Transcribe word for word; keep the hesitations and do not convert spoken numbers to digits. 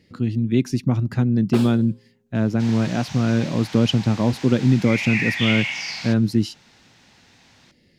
Weg sich machen kann, indem man, äh, sagen wir mal, erstmal aus Deutschland heraus oder in Deutschland erstmal ähm, sich